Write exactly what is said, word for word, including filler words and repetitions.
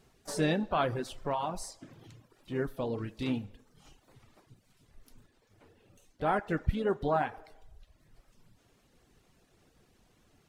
sin by his cross, dear fellow redeemed. Doctor Peter Black